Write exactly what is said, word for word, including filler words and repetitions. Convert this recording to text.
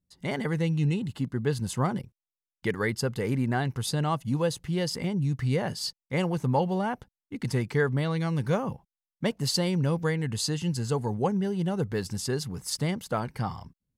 and everything you need to keep your business running. Get rates up to eighty-nine percent off U S P S and U P S. And with the mobile app, you can take care of mailing on the go. Make the same no-brainer decisions as over one million other businesses with Stamps dot com.